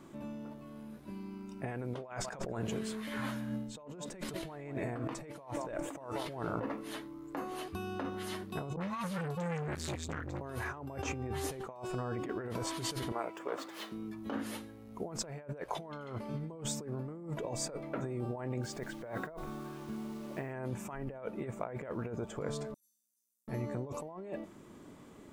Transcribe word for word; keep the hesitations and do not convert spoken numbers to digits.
and in the last couple inches. So I'll just take the plane and take off that far corner. Now with a lot of doing this, you start to learn how much you need to take off in order to get rid of a specific amount of twist. Once I have that corner mostly removed, I'll set the winding sticks back up and find out if I got rid of the twist. And you can look along it